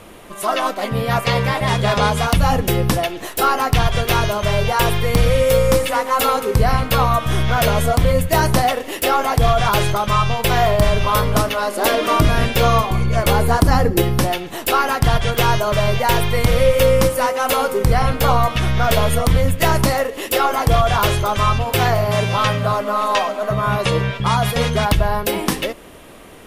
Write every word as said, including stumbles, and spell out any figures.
Solo tenías que querer, que vas a ser mi friend, para que a tu lado veas ti. Se acabó tu tiempo, no lo supiste hacer, y ahora lloras como mujer cuando no es el momento. Que vas a ser mi friend, para que a tu lado veas ti. Se acabó tu tiempo, no lo supiste hacer, y ahora lloras como mujer cuando no, no lo más así, así que ven.